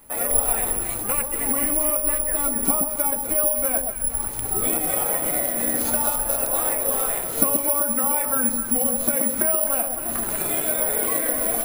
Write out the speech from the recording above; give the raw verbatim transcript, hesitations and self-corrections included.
We won't let them pump that bill bit. We are here to stop the pipeline. So more drivers won't say fill it.